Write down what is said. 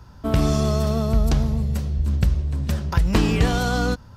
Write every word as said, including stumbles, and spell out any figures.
I need a